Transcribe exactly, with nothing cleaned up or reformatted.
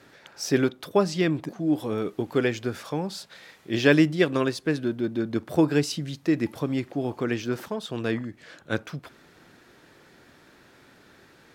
C'est le troisième cours euh, au Collège de France. Et j'allais dire, dans l'espèce de, de, de, de progressivité des premiers cours au Collège de France, on a eu un tout